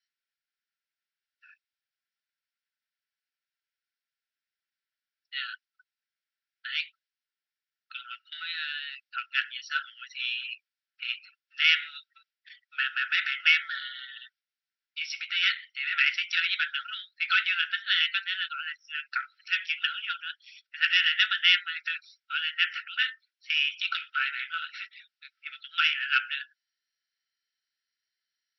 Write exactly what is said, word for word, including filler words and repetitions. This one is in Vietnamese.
Dạ. Đấy. Còn một khối uh, học ngành về xã hội thì thì nam mà mà mấy bạn nam uh, i xê pê tê á thì mấy bạn sẽ chơi với bạn nữ luôn, thì coi như là tính là có thể là gọi là cộng thêm chuyện nữ vô nữa. Thì thật ra là nếu mà nam gọi là nam thẳng á thì chỉ còn vài bạn thôi, nhưng mà cũng may là lâm được.